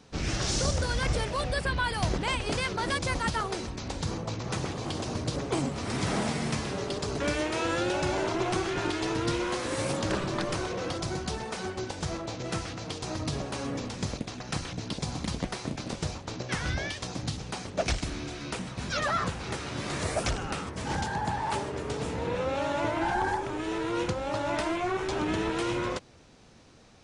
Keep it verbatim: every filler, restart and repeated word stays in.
तुम दोनों चुलबुल को संभालो, मैं इन्हें मजा चखाता हूँ।